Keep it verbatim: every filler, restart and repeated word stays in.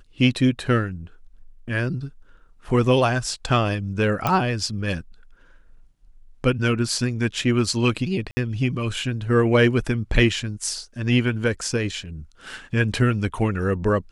He too turned, and, for the last time, their eyes met. But noticing that she was looking at him, he motioned her away with impatience and even vexation, and turned the corner abruptly.